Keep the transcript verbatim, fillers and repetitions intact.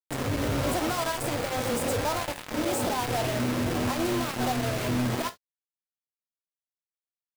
Взаимодействие администраторы, аниматоры.